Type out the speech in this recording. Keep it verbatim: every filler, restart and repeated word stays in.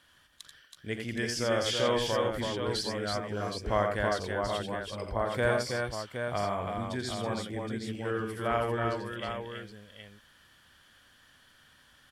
Nikki, this uh, show for all the people listening out there on the podcast or watching on the podcast, um, we just want to give you your flowers and